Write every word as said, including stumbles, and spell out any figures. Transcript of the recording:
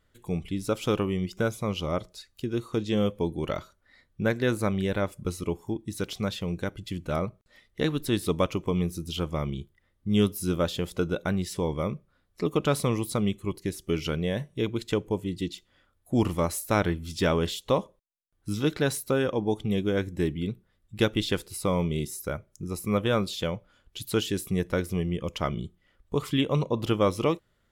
kumpli zawsze robi mi ten sam żart, kiedy chodzimy po górach. Nagle zamiera w bezruchu i zaczyna się gapić w dal, jakby coś zobaczył pomiędzy drzewami. Nie odzywa się wtedy ani słowem, tylko czasem rzuca mi krótkie spojrzenie, jakby chciał powiedzieć: kurwa stary, widziałeś to? Zwykle stoję obok niego jak debil i gapię się w to samo miejsce, zastanawiając się, czy coś jest nie tak z moimi oczami. Po chwili on odrywa wzrok